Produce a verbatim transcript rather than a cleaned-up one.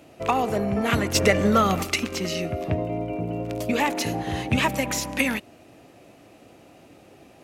all the knowledge that love teaches you. You have to, you have to experience.